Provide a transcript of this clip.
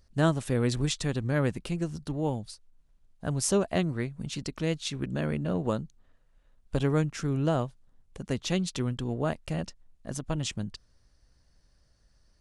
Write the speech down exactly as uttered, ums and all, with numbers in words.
Now the fairies wished her to marry the king of the dwarves, and were so angry when she declared she would marry no one but her own true love that they changed her into a white cat as a punishment.